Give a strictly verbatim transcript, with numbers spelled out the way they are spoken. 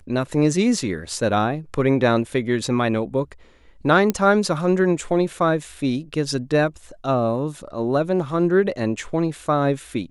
"Nothing is easier," said I, putting down figures in my notebook. Nine times one hundred twenty-five feet gives a depth of eleven hundred twenty-five feet.